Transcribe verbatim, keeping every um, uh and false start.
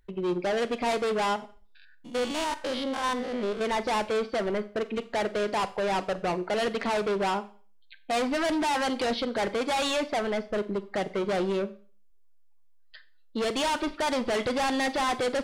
Green colour दिखाई देगा। यदि आप नहीं लेना चाहते सेवन एस पर क्लिक करते हैं तो आपको यहाँ पर ब्राउन कलर दिखाई देगा। ऐसे वन बाय वन क्वेश्चन करते जाइए, सेवन एस पर क्लिक करते जाइए। यदि आप इसका रिजल्ट जानना चाहते हैं तो